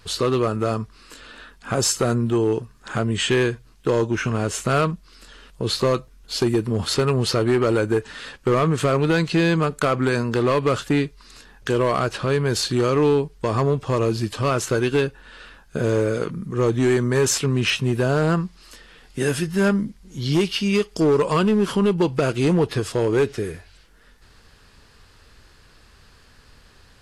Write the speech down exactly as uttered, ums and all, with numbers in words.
استاد بندم هستند و همیشه دعاگوشون هستم، استاد سید محسن موسوی بلده. به من میفرمودن که من قبل انقلاب وقتی قرائت های مصری ها رو با همون پارازیت ها از طریق رادیوی مصر میشنیدم، یه دفعه دیدم یکی یه قرآنی میخونه با بقیه متفاوته.